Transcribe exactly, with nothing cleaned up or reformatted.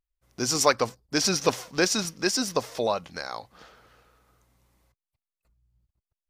This is like the this is the this is this is the flood now.